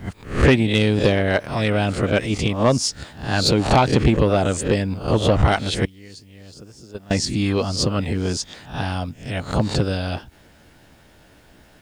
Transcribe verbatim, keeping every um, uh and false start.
pretty new. They're only around for about eighteen months. Um, so we've talked to people that have been HubSpot partners for years and years. So this is a nice view on someone who has um, you know, come to the